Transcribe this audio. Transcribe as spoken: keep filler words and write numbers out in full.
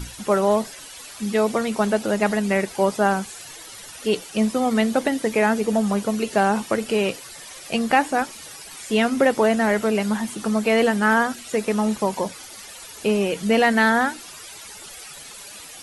por vos. Yo por mi cuenta tuve que aprender cosas que en su momento pensé que eran así como muy complicadas, porque en casa siempre pueden haber problemas, así como que de la nada se quema un foco. Eh, de la nada